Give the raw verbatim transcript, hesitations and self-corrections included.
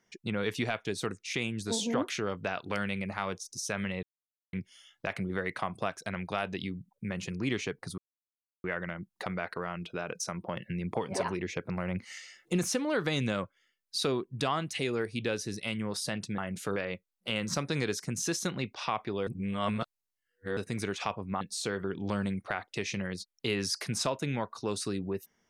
you know, if you have to sort of change the mm-hmm. structure of that learning and how it's disseminated, that can be very complex. And I'm glad that you mentioned leadership, because we are going to come back around to that at some point, and the importance yeah. of leadership and learning. In a similar vein, though, so Don Taylor, he does his annual sentiment survey, and something that is consistently popular, um, the things that are top of mind server learning practitioners, is consulting more closely with